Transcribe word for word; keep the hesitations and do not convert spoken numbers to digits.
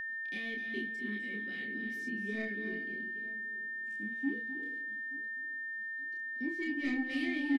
And big time, everybody. We see your video. Mm-hmm. This is your man, you